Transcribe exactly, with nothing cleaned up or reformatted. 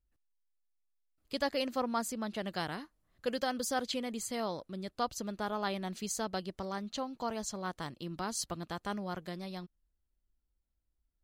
Kita ke informasi mancanegara. Kedutaan besar China di Seoul menyetop sementara layanan visa bagi pelancong Korea Selatan imbas pengetatan warganya yang